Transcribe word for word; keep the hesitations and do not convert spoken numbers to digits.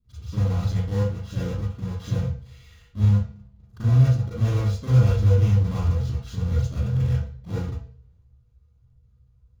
suoraan siihen koulutukseen ja tutkimukseen, niin mä mielestäni, että meillä olisi todella niin mahdollisuuksia myös tälle meidän